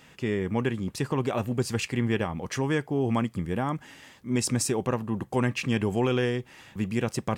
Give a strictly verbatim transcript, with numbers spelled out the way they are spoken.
k moderní psychologii, ale vůbec veškerým vědám o člověku, humanitním vědám. My jsme si opravdu konečně dovolili vybírat si